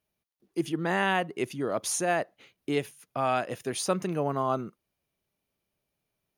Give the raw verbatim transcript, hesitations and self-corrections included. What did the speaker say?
if you're mad, if you're upset, if uh, if there's something going on